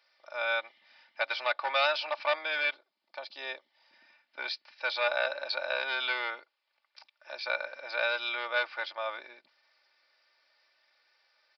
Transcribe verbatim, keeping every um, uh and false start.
Um, þetta er svona komið aðeins svona fram yfir kannski þú veist þessa þessa eðlilegu þessa þessa eðlilegu vegferð sem að við